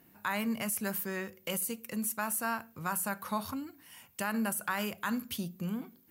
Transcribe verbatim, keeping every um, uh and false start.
Ein Esslöffel Essig ins Wasser, Wasser kochen, dann das Ei anpieken,